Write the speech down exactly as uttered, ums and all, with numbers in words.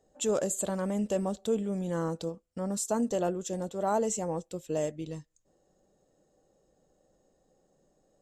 Il villaggio è stranamente molto illuminato, nonostante la luce naturale sia molto flebile.